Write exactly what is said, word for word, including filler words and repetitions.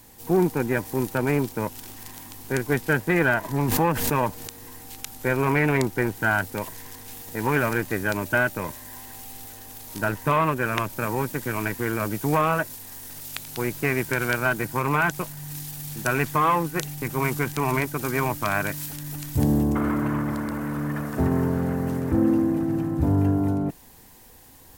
punto di appuntamento per questa sera, un posto perlomeno impensato, e voi lo avrete già notato dal tono della nostra voce, che non è quello abituale, poiché vi perverrà deformato dalle pause che come in questo momento dobbiamo fare.